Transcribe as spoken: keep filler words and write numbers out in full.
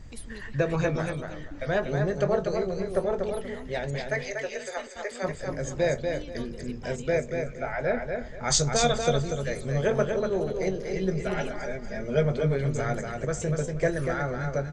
ده مهم مهم تمام. وان انت برضه ايه، وان انت برضه يعني محتاج انت تفهم تفهم الاسباب، ال- الاسباب اللي مزعلاه عشان تعرف ترضيه ازاي، من غير ما تقول له ايه ال- إيه اللي مزعلك، فاهم؟ يعني من غير ما تقول له ايه اللي مزعلك انت، بس انت تتكلم معاه وان انت